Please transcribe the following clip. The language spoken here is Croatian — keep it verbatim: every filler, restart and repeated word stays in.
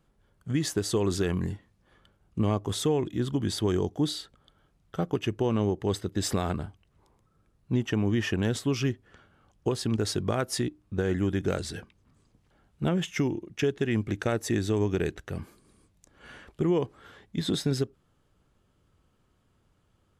Vi ste sol zemlji, no ako sol izgubi svoj okus, kako će ponovo postati slana? Ničemu više ne služi, osim da se baci da je ljudi gaze. Navest ću četiri implikacije iz ovog retka. Prvo, Isus ne